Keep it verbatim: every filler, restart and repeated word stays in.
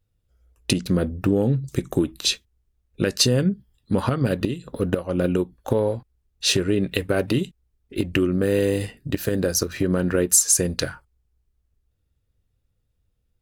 tic madwong pi kuc. Lacen Mohammadi odoko lalup kor Shirin Ebadi i dul me Defenders of Human Rights Center.